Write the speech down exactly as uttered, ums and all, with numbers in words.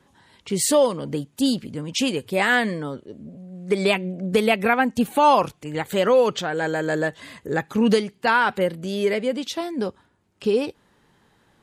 Ci sono dei tipi di omicidio che hanno delle, delle aggravanti forti, la ferocia, la, la, la, la, la crudeltà, per dire, via dicendo, che